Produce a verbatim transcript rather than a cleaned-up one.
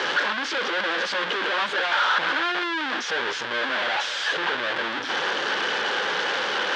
面白いですね。私も聞いてますが、うん、そうですね。だから特にやっぱり